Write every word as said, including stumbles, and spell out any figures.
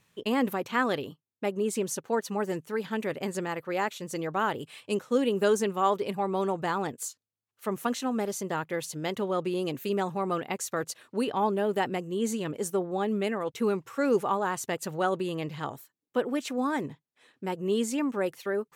and vitality. Magnesium supports more than three hundred enzymatic reactions in your body, including those involved in hormonal balance. From functional medicine doctors to mental well-being and female hormone experts, we all know that magnesium is the one mineral to improve all aspects of well-being and health. But which one? Magnesium Breakthrough